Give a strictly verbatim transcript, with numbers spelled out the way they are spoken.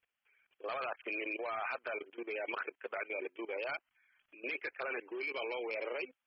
labadaas nin waa hadda la duubayaa maqrib ka bacdi la duubayaa ninka kalena gooli baa loo weeraray